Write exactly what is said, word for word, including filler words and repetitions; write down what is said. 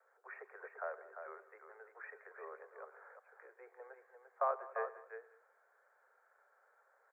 bu şekilde kaybediyoruz. Zihnimiz bu şekilde öğreniyor. Çünkü zihnimiz sadece